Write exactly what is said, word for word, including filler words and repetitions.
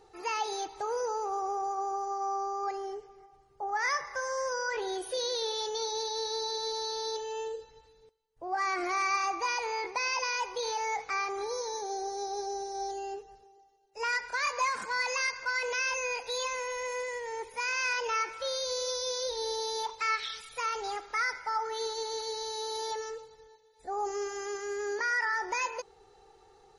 زيتون وطور سينين وهذا البلد الأمين لقد خلقنا الإنسان في أحسن تقويم ثم